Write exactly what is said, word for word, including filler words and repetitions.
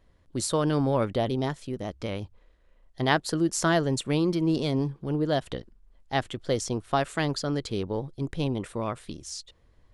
We saw no more of Daddy Matthew that day. An absolute silence reigned in the inn when we left it, after placing five francs on the table in payment for our feast.